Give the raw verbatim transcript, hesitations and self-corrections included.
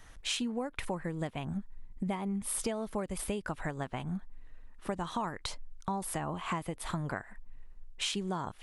She worked for her living, then still for the sake of her living, for the heart also has its hunger. She loved.